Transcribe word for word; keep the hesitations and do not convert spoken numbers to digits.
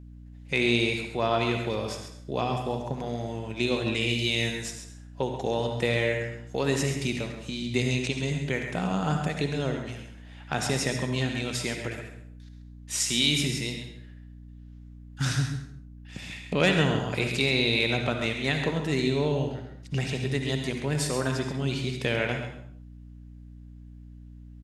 Eh, jugaba videojuegos. Jugaba juegos como League of Legends o Counter, o de ese estilo. Y desde que me despertaba hasta que me dormía. Así hacía con mis amigos siempre. Sí, sí, sí. Bueno, es que en la pandemia, como te digo, la gente tenía tiempo de sobra, así como dijiste, ¿verdad?